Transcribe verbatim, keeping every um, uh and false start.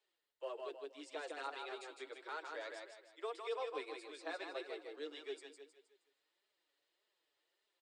But with, with these guys not being on too big of contracts, you don't have to give up Wiggins, who's having like a really good